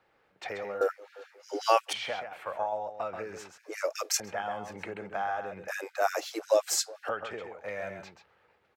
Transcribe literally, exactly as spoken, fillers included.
Taylor, loved Shep for all of his, you know, ups and downs and good and bad, and, and uh, he loves her too. And